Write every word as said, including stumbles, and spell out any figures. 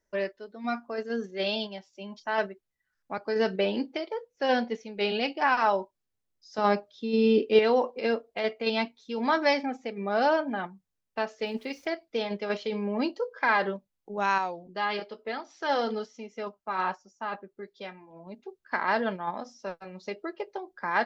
É tudo uma coisa zen, assim, sabe? Uma coisa bem interessante, assim, bem legal. Só que eu, eu é, tenho aqui uma vez na semana, tá cento e setenta. Eu achei muito caro. Uau! Daí eu tô pensando, assim, se eu faço, sabe? Porque é muito caro, nossa. Não sei por que tão caro.